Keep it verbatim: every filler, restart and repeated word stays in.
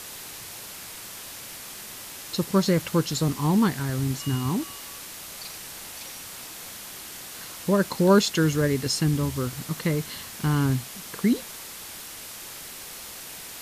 So of course I have torches on all my islands now. Oh, our chorister's ready to send over. Okay, uh, creep?